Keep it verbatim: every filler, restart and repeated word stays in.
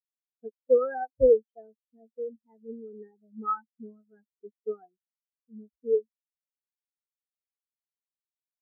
But store up for yourselves treasure in heaven where neither moth nor rust destroys, and where